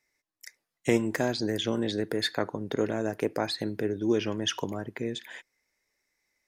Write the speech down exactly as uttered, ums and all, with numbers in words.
En cas de zones de pesca controlada que passen per dues o més comarques.